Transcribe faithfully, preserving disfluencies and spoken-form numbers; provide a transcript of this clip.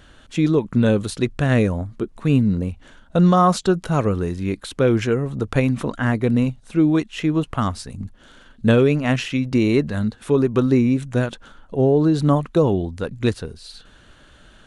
She looked nervously pale, but queenly, and mastered thoroughly the exposure of the painful agony through which she was passing, knowing as she did, and fully believed, that all is not gold that glitters.